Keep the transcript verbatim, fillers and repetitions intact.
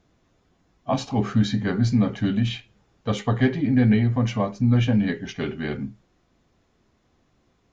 Astrophysiker wissen natürlich, dass Spaghetti in der Nähe von Schwarzen Löchern hergestellt werden.